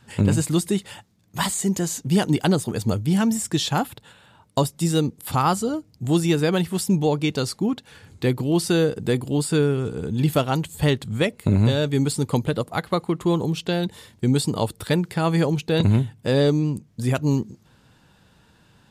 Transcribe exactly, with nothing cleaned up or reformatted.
Das mhm. ist lustig. Was sind das, wie haben die andersrum erstmal, wie haben sie es geschafft, aus dieser Phase, wo sie ja selber nicht wussten, boah, geht das gut, der große, der große Lieferant fällt weg, mhm. äh, wir müssen komplett auf Aquakulturen umstellen, wir müssen auf Trendkaviar umstellen, mhm. ähm, sie hatten